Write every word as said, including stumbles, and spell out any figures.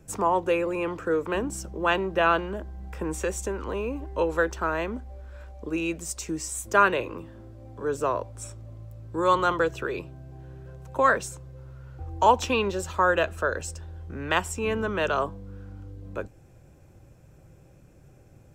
Small daily improvements, when done consistently over time, leads to stunning results. Rule number three. Of course, all change is hard at first, messy in the middle,